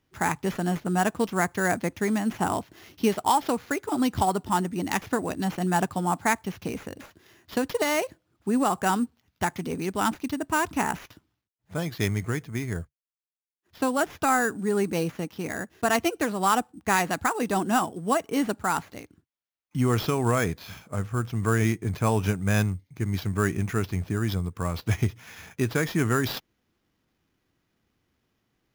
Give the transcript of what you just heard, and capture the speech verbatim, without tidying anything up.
practice and is the medical director at Victory Men's Health. He is also frequently called upon to be an expert witness in medical malpractice cases. So today, we welcome Doctor David Yablonsky to the podcast. Thanks, Amy. Great to be here. So let's start really basic here. But I think there's a lot of guys that probably don't know. What is a prostate? You are so right. I've heard some very intelligent men give me some very interesting theories on the prostate. It's actually a very